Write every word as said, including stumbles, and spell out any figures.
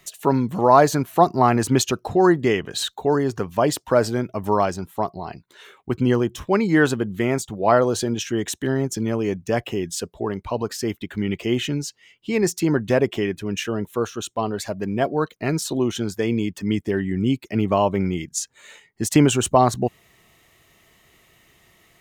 From Verizon Frontline is Mister Corey Davis. Corey is the Vice President of Verizon Frontline. With nearly twenty years of advanced wireless industry experience and nearly a decade supporting public safety communications, he and his team are dedicated to ensuring first responders have the network and solutions they need to meet their unique and evolving needs. His team is responsible